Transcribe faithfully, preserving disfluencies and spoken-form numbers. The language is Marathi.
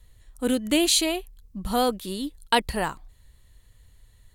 ऋद्देशे भ गी अठरा